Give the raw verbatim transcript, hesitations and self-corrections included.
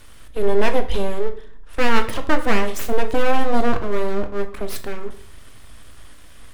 In another pan, fry a cup of rice in a very little oil or Crisco.